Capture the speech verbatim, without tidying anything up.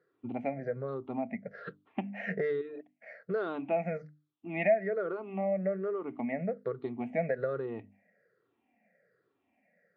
Razón dice modo automático. Eh, no, entonces, mira, yo la verdad no, no, no lo recomiendo porque en cuestión de lore